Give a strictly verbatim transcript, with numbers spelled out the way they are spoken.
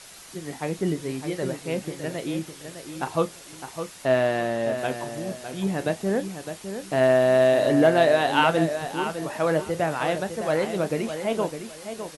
من الحاجات اللي زي دي انا بخاف ان انا ايه احط احط آه مجهود فيها مثلا آه اللي انا اعمل واحاول اتابع معايا مثلا، ولان ما جاليش حاجه